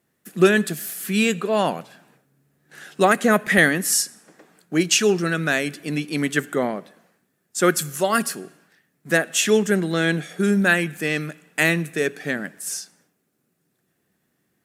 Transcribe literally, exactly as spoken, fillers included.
learn to fear God. Like our parents, we children are made in the image of God. So it's vital that children learn who made them and their parents.